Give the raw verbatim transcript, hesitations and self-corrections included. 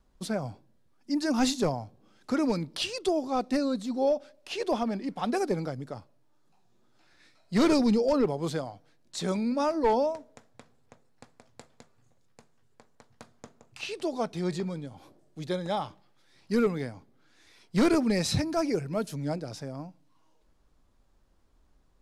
보세요. 인정하시죠? 그러면 기도가 되어지고 기도하면 이 반대가 되는 거 아닙니까? 여러분이 오늘 봐보세요. 정말로 기도가 되어지면요. 무엇이 되느냐? 여러분에게요. 여러분의 생각이 얼마나 중요한지 아세요?